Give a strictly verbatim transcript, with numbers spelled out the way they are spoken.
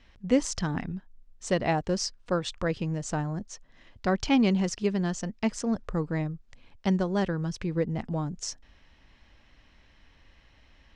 "This time," said Athos, first breaking the silence, "D'Artagnan has given us an excellent program, and the letter must be written at once."